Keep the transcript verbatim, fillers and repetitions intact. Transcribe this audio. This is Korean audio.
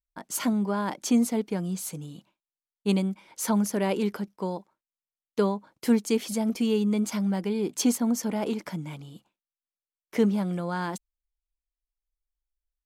상과 진설병이 있으니 이는 성소라 일컫고 또 둘째 휘장 뒤에 있는 장막을 지성소라 일컫나니 금향로와